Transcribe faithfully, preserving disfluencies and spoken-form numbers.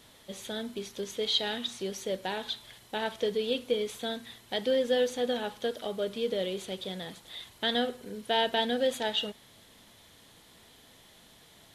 دهستان، بیست و سه شهر، سی و سه بخش و هفتاد و یک دهستان و دو هزار و صد و هفتاد آبادی دارای سکنه است. بنا و بنا به سرشماری